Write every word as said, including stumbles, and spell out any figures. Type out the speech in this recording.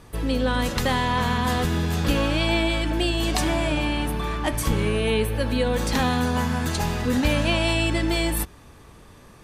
Me like that, give me a taste, a taste of your touch. We made a mistake.